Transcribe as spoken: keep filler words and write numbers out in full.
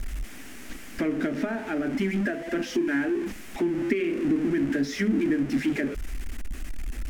Pel que fa a l'activitat personal, conté documentació identificativa.